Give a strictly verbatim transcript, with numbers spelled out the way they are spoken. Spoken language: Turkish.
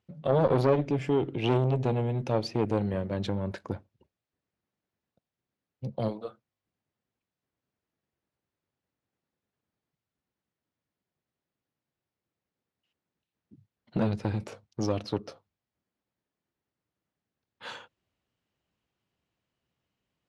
Ama özellikle şu Reign'i denemeni tavsiye ederim yani bence mantıklı. Oldu. Evet evet. Zart zurt.